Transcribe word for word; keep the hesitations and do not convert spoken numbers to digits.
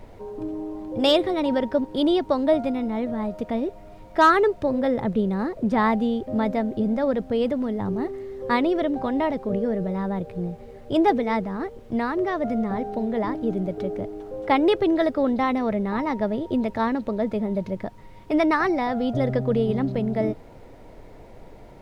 நேயர்கள் அனைவருக்கும் இனிய பொங்கல் தின நல்வாழ்த்துக்கள். காணும் பொங்கல் அப்படின்னா ஜாதி மதம் எந்த ஒரு பேதமும் இல்லாமல் அனைவரும் கொண்டாடக்கூடிய ஒரு விழாவாக இருக்குங்க. இந்த விழா தான் நான்காவது நாள் பொங்கலாக இருந்துகிட்ருக்கு. கன்னி பெண்களுக்கு உண்டான ஒரு நாளாகவே இந்த காணும் பொங்கல் திகழ்ந்துட்டுருக்கு. இந்த நாளில் வீட்டில் இருக்கக்கூடிய இளம் பெண்கள்